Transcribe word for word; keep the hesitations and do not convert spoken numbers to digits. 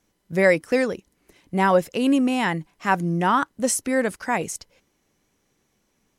very clearly. Now, if any man have not the Spirit of Christ,